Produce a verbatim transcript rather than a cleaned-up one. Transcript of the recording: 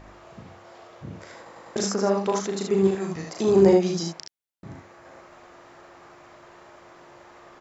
Ты сказал то, что тебя не любит и ненавидит.